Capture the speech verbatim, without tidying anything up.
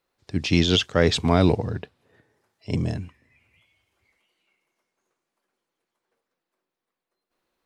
through Jesus Christ my Lord. Amen.